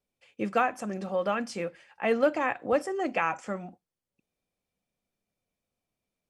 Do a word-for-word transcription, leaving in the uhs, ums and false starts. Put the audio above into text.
You've got something to hold on to. I look at what's in the gap from